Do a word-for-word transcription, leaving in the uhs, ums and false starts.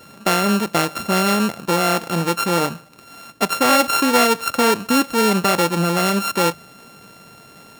bound by clan, blood, and ritual. A tribe she writes, quote, deeply embedded in the landscape